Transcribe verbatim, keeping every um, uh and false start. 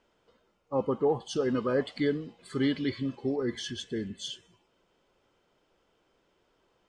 aber doch zu einer weitgehend friedlichen Koexistenz.